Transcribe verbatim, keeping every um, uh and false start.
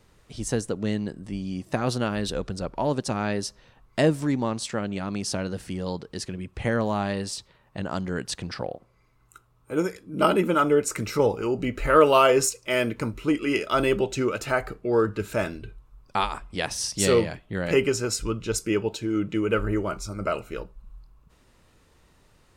he says that when the Thousand Eyes opens up all of its eyes, every monster on Yami's side of the field is going to be paralyzed and under its control. I don't think, not even under its control. It will be paralyzed and completely unable to attack or defend. Ah, yes. Yeah, so yeah, you're right. Pegasus would just be able to do whatever he wants on the battlefield.